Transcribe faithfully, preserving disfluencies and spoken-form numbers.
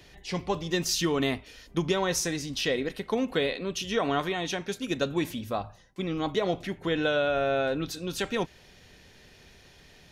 c'è un po' di tensione, dobbiamo essere sinceri, perché comunque non ci giriamo una finale di Champions League da due FIFA, quindi non abbiamo più quel... non, non sappiamo